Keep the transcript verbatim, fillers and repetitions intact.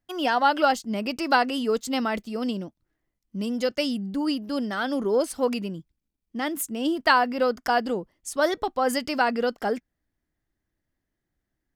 ಏನ್ ಯಾವಾಗ್ಲೂ ಅಷ್ಟ್ ನೆಗೆಟಿವ್ ಆಗೇ ಯೋಚ್ನೆ ಮಾಡ್ತೀಯೋ ನೀನು! ನಿನ್ಜೊತೆ ಇದ್ದೂ ಇದ್ದೂ ನಾನೂ ರೋಸ್ ಹೋಗಿದೀನಿ, ನನ್ ಸ್ನೇಹಿತ ಆಗಿರೋದ್ಕಾದ್ರೂ ಸ್ವಲ್ಪ ಪಾಸಿಟಿವ್ ಆಗಿರೋದ್ ಕಲ್ತ್‌ಕೋ!